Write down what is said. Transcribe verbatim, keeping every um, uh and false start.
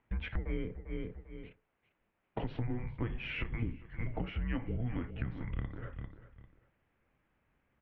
時間を重なった一瞬、昔には戻らない気がするんだよね。